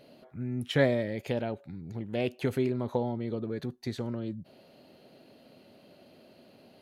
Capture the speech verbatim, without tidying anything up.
Mhmm, cioè che era, mhmm, quel vecchio film comico dove tutti sono i